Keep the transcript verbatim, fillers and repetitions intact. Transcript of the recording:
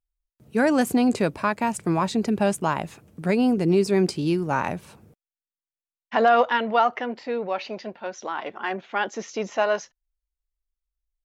You're listening to a podcast from Washington Post Live, bringing the newsroom to you live. Hello and welcome to Washington Post Live. I'm Frances Stead Sellis.